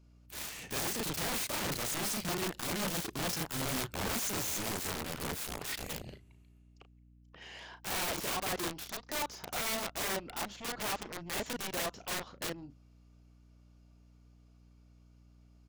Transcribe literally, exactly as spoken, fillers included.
Das ist ja total spannend. Was muss sich man denn eigentlich unter einer Presseseelsorgerin vorstellen? Äh, ich arbeite in Stuttgart äh, ähm, am Flughafen und Messe, die dort auch ähm,